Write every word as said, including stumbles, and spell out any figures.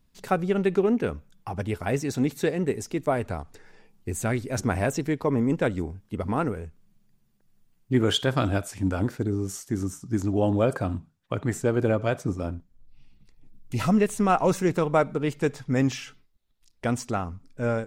gravierende Gründe. Aber die Reise ist noch nicht zu Ende, es geht weiter. Jetzt sage ich erstmal herzlich willkommen im Interview, lieber Manuel. Lieber Stefan, herzlichen Dank für dieses, dieses, diesen warm Welcome. Freut mich sehr, wieder dabei zu sein. Wir haben letztes Mal ausführlich darüber berichtet, Mensch, ganz klar, äh,